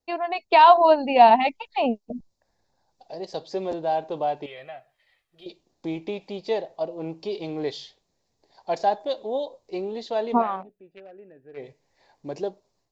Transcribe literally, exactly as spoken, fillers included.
कि उन्होंने क्या बोल दिया है कि नहीं। अरे सबसे मजेदार तो बात ये है ना कि पीटी टीचर और उनकी इंग्लिश, और साथ में वो इंग्लिश वाली मैम हाँ। की पीछे वाली नजरें, मतलब